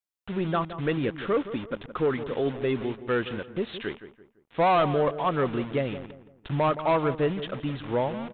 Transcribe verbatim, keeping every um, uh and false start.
We not many a trophy, but according to old Mabel's version of history, far more honorably gained, to mark our revenge of these wrongs?